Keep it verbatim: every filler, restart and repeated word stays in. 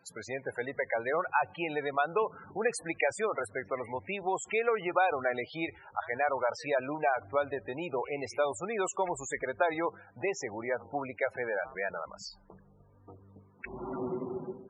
Presidente Felipe Calderón, a quien le demandó una explicación respecto a los motivos que lo llevaron a elegir a Genaro García Luna, actual detenido en Estados Unidos, como su secretario de Seguridad Pública Federal. Vean nada más.